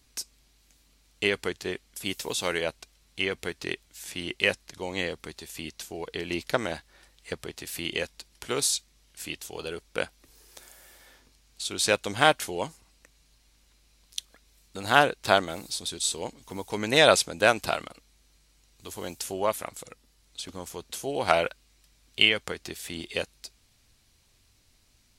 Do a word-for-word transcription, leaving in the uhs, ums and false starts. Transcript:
e upphöjt till phi två så har du att e upphöjt till phi ett gånger e upphöjt till phi två är lika med e upphöjt till phi ett plus phi två där uppe. Så du ser att de här två, den här termen som ser ut så, kommer kombineras med den termen. Då får vi en tvåa framför. Så vi kommer få två här, e upphöjt till phi ett